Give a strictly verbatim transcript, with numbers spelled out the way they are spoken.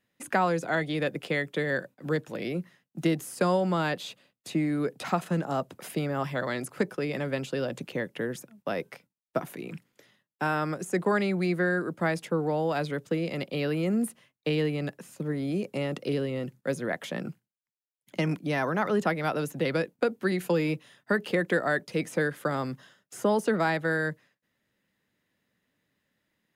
Scholars argue that the character Ripley did so much to toughen up female heroines quickly and eventually led to characters like Buffy. Um, Sigourney Weaver reprised her role as Ripley in Aliens, Alien three, and Alien Resurrection. And yeah, we're not really talking about those today, but but briefly, her character arc takes her from sole survivor